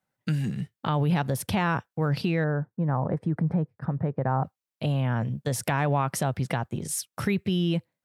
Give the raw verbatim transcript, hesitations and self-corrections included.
Mm-hmm. Uh, we have this cat. We're here. You know, if you can take, come pick it up. And this guy walks up. He's got these creepy